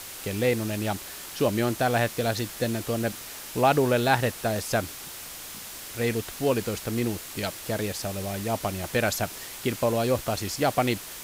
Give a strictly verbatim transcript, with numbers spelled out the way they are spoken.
Leinonen, ja Suomi on tällä hetkellä sitten tuonne ladulle lähdettäessä reilut puolitoista minuuttia kärjessä olevaa Japania perässä. Kilpailua johtaa siis Japani